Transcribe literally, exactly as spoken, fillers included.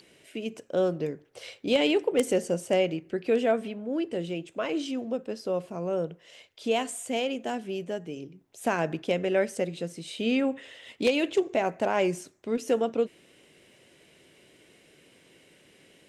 Feet Under. E aí eu comecei essa série porque eu já vi muita gente, mais de uma pessoa falando que é a série da vida dele, sabe? Que é a melhor série que já assistiu. E aí eu tinha um pé atrás por ser uma produção